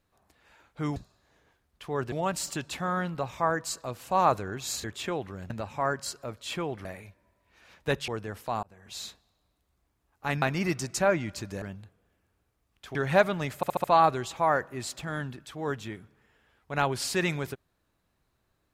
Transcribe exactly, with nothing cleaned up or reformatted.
who toward the, wants to turn the hearts of fathers, their children, and the hearts of children that toward their fathers. I, I needed to tell you today, your heavenly Father's heart is turned towards you. When I was sitting with